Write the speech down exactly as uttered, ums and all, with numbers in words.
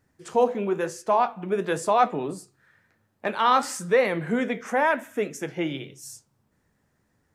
talking with the, with the disciples and asks them who the crowd thinks that he is.